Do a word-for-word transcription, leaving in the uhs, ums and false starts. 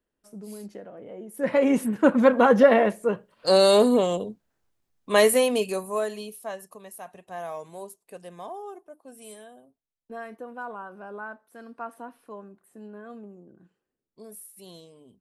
do um anti-herói. É isso, é isso. A verdade é essa. Aham. Mas, hein, amiga, eu vou ali faz... começar a preparar o almoço, porque eu demoro pra cozinhar. Não, então vai lá, vai lá pra você não passar fome, porque senão, menina. Sim.